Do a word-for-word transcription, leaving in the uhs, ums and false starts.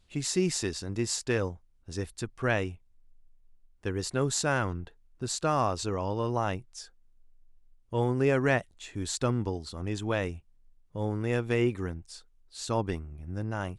She ceases and is still, as if to pray. There is no sound, the stars are all alight. Only a wretch who stumbles on his way, only a vagrant, sobbing in the night.